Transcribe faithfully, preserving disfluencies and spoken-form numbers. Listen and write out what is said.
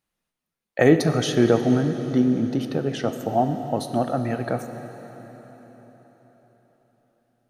Ältere Schilderungen liegen in dichterischer Form aus Nordamerika vor.